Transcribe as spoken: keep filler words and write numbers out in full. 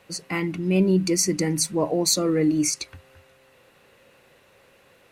And many dissidents were also released.